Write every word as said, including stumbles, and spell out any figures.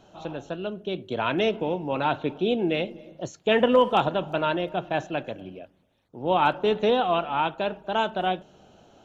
सल्लल्लाहु अलैहि वसल्लम के गिराने को मुनाफिकीन ने स्कैंडलों का हदफ बनाने का फैसला कर लिया। वो आते थे और आकर तरह तरह